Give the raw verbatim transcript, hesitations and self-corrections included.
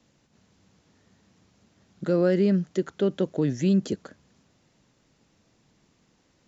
говорим ты кто такой винтик